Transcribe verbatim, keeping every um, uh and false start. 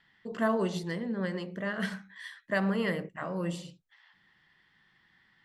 para hoje, né? Não é nem para para amanhã, é para hoje.